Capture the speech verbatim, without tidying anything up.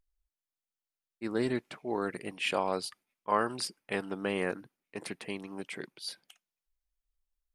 He later toured in Shaw's "Arms and the Man", entertaining the troops.